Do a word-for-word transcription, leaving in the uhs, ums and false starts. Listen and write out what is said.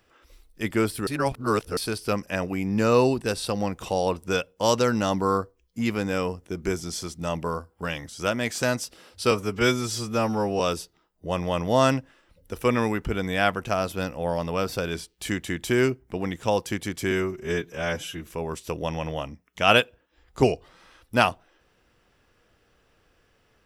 It goes through a zero Earth system, and we know that someone called the other number even though the business's number rings. Does that make sense? So if the business's number was one one one, the phone number we put in the advertisement or on the website is two two two, but when you call two two two, it actually forwards to one one one. Got it? Cool. Now,